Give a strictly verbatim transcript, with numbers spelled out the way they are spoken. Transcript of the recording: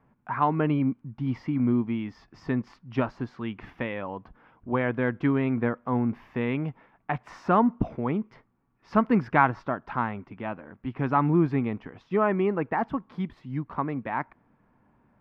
how many D C movies since Justice League failed where they're doing their own thing, at some point, something's got to start tying together because I'm losing interest. You know what I mean? Like, that's what keeps you coming back.